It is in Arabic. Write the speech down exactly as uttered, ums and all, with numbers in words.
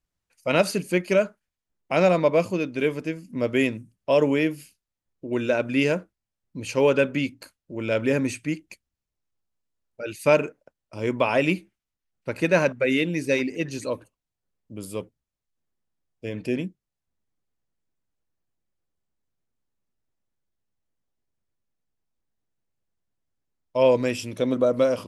فنفس الفكره، انا لما باخد الديريفاتيف ما بين ار ويف واللي قبليها، مش هو ده بيك واللي قبليها مش بيك، فالفرق هيبقى عالي، فكده هتبين لي زي الايدجز اكتر. بالظبط. فهمتني؟ اه ماشي، نكمل بقى بقى